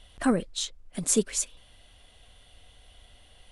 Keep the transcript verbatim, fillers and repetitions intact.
courage, and secrecy.